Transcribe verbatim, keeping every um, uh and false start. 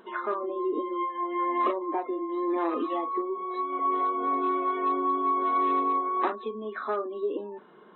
خانه این گنبد مینایی از اوست، آنکه میخانه این